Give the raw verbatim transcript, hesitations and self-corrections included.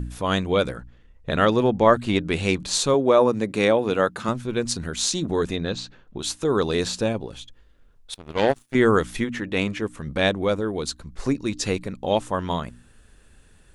fine weather, and our little barkie had behaved so well in the gale that our confidence in her seaworthiness was thoroughly established, so that all fear of future danger from bad weather was completely taken off our mind.